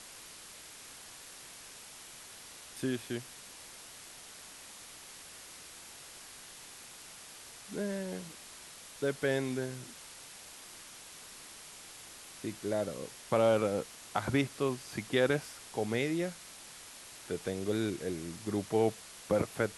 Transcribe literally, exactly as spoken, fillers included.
Sí, sí. Eh, depende. Sí, claro. Para ver, ¿has visto, si quieres, comedia? Te tengo el, el grupo perfecto